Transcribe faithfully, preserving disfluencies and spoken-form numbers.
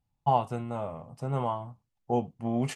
哦，真的真的吗？我不确